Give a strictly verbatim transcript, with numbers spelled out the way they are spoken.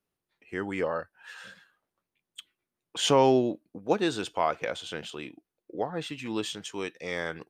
here we are. So, what is this podcast essentially? Why should you listen to it, and